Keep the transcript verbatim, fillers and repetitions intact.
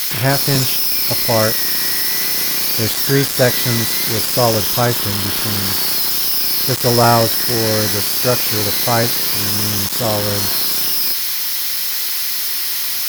a half inch apart. There's three sections with solid pipe in between. This allows for the structure of the pipe to remain solid.